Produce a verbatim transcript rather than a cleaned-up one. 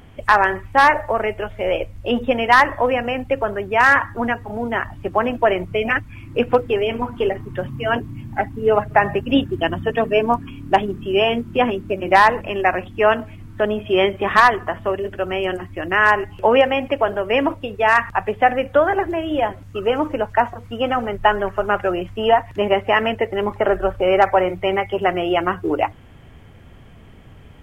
avanzar o retroceder. En general, obviamente, cuando ya una comuna se pone en cuarentena es porque vemos que la situación ha sido bastante crítica. Nosotros vemos las incidencias en general en la región son incidencias altas sobre el promedio nacional. Obviamente, cuando vemos que ya, a pesar de todas las medidas, si vemos que los casos siguen aumentando en forma progresiva, desgraciadamente tenemos que retroceder a cuarentena, que es la medida más dura.